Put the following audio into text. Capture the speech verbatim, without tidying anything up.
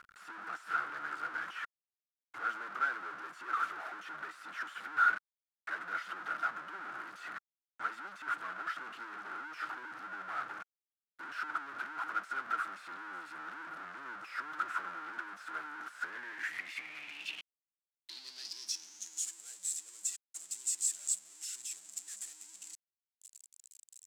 Цель поставленная задача. Важное правило для тех, кто хочет достичь успеха. Когда что-то обдумываете, возьмите в помощники ручку и бумагу. Лишь около трех процентов населения Земли умеют четко формулировать свои цели в письменном виде. Именно эти люди успевают сделать в десять раз больше, чем их коллеги.